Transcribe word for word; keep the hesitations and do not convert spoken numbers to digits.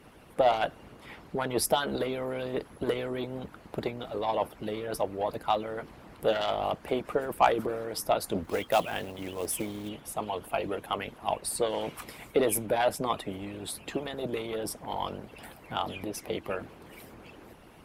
But when you start layering, layering, putting a lot of layers of watercolor, the paper fiber starts to break up and you will see some of the fiber coming out. So it is best not to use too many layers on um, this paper.